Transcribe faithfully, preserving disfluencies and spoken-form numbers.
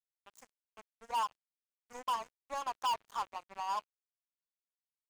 รู้สึกเป็นเรื่องรู้ไหมเรื่องนั้นกลายเป็นข่าวใหญ่ไปแล้ว